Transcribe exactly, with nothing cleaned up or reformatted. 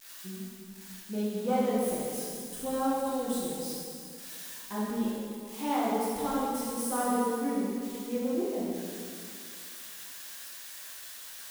named Yellenset, twelve daughters, and the hair was tied to the side of the room near the window.